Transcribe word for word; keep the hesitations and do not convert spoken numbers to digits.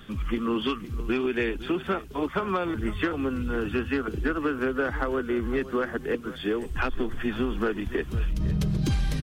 في النزول بولاية سوسة، وثم اللي جاو من جزيرة جربز هذا حوالي مئة واحد أمس جاو حطوا في زوز مبيتات.